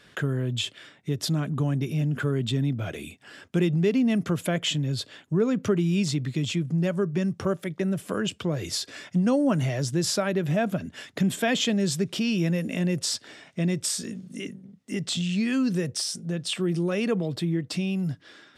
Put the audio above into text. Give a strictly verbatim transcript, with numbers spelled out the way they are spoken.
courage. It's not going to encourage anybody. But admitting imperfection is really pretty easy because you've never been perfect in the first place. And no one has this side of heaven. Confession is the key, and it, and it's and it's it, it's you that's that's relatable to your teen